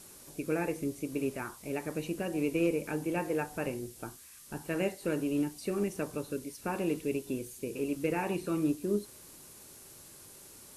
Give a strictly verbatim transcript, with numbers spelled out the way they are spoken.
particolare sensibilità e la capacità di vedere al di là dell'apparenza. Attraverso la divinazione saprò soddisfare le tue richieste e liberare i sogni chiusi